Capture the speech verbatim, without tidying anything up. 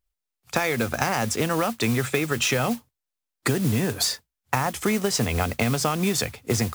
Tired of ads interrupting your favorite show? Good news. Ad-free listening on Amazon Music is included.